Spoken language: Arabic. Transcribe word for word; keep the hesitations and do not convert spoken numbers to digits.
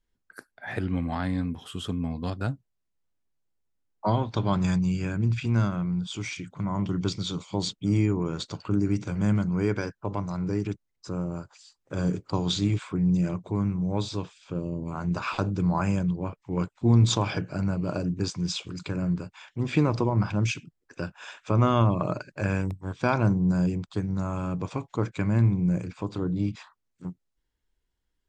حلم معين بخصوص الموضوع ده؟ اه طبعا، يعني مين فينا من السوشي يكون عنده البيزنس الخاص بيه ويستقل بيه تماما ويبعد طبعا عن دايرة آه، آه، التوظيف، وإني أكون موظف آه، عند حد معين و- وأكون صاحب أنا بقى البيزنس والكلام ده. مين فينا طبعا ما حلمش بكده. فأنا آه، فعلا يمكن آه، بفكر كمان الفترة دي